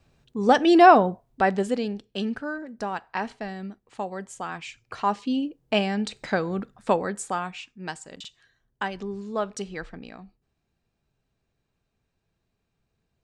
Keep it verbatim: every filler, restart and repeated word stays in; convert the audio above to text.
Let me know by visiting anchor.fm forward slash coffee and code forward slash message. I'd love to hear from you.